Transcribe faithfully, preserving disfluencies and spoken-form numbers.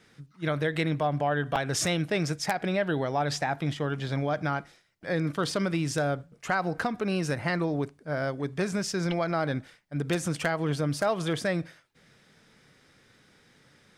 you know, they're getting bombarded by the same things that's happening everywhere, a lot of staffing shortages and whatnot. And for some of these uh, travel companies that handle with uh, with businesses and whatnot, and, and the business travelers themselves, they're saying,